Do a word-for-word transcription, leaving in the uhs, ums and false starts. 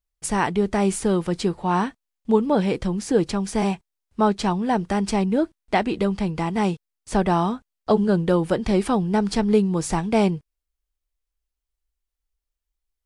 Dạ đưa tay sờ vào chìa khóa, muốn mở hệ thống sưởi trong xe, mau chóng làm tan chai nước đã bị đông thành đá này. Sau đó, ông ngẩng đầu vẫn thấy phòng năm trăm lẻ một sáng đèn.